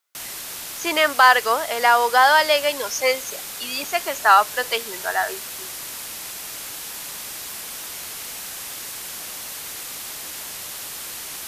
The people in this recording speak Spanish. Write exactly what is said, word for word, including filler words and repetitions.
Sin embargo, el abogado alega inocencia y dice que estaba protegiendo a la víctima.